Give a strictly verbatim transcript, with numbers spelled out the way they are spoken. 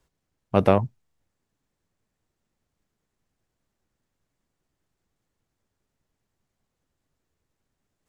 बताओ।